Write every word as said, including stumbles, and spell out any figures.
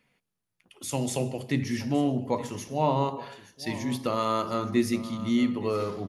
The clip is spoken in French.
sans, sans porter de jugement ou quoi que ce soit, hein. C'est juste un, un déséquilibre euh, au